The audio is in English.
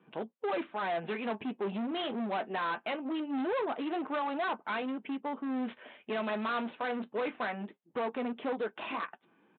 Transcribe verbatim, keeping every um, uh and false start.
boyfriends or, you know, people you meet and whatnot. And we knew, even growing up, I knew people whose, you know, my mom's friend's boyfriend broke in and killed her cat.